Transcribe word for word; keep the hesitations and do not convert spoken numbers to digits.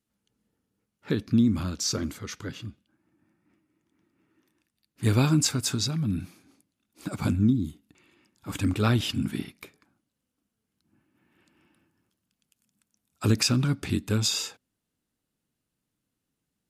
hält niemals sein Versprechen. Wir waren zwar zusammen, aber nie auf dem gleichen Weg. Alexandra Peters,